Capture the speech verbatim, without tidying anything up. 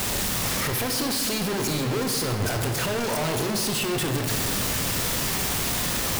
Professor Stephen E. Wilson at the Cole Eye Institute of the